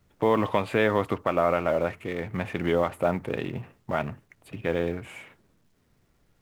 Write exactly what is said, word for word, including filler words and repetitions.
por los consejos, tus palabras, la verdad es que me sirvió bastante y bueno, si quieres